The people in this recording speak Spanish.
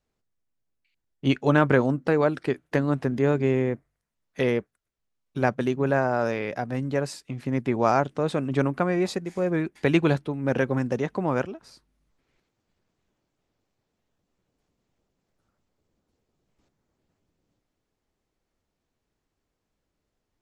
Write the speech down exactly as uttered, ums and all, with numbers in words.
Y una pregunta igual que tengo entendido que eh, la película de Avengers, Infinity War, todo eso, yo nunca me vi ese tipo de pe- películas. ¿Tú me recomendarías cómo verlas?